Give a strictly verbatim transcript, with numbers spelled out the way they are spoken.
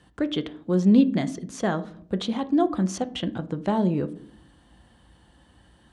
Bridget was neatness itself, but she had no conception of the value of